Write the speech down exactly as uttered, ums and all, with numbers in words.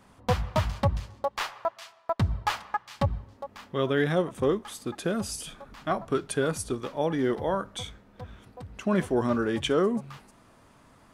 Well, there you have it, folks. The test, output test of the AudioArt twenty-four hundred H O.